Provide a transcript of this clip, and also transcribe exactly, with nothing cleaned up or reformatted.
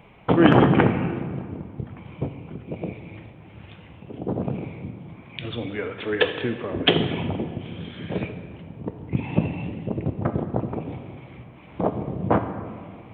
This one's got a three oh two probably.